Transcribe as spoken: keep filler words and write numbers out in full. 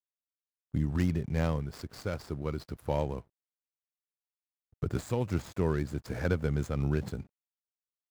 We read it now in the success of what is to follow. But the soldier's stories that's ahead of him is unwritten.